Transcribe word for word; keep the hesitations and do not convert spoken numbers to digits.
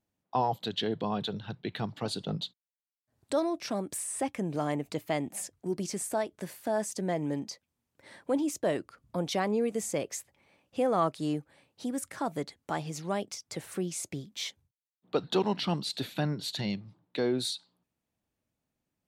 after Joe Biden had become president. Donald Trump's second line of defence will be to cite the First Amendment. When he spoke on January the sixth, he'll argue he was covered by his right to free speech. But Donald Trump's defence team goes